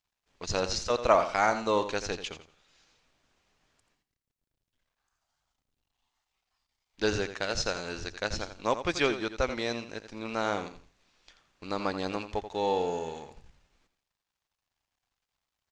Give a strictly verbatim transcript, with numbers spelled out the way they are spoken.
O sea, ¿has estado trabajando? ¿Qué has hecho? Desde casa, desde casa. No, pues yo, yo también he tenido una, una mañana un poco